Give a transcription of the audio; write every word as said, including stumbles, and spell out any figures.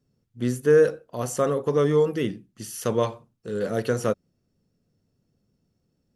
Bizde hastane o kadar yoğun değil. Biz sabah e, erken saat